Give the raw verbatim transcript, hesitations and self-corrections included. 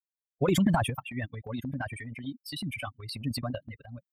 国立中正大学法学院为国立中正大学学院之一，其性质上为行政机关的内部单位。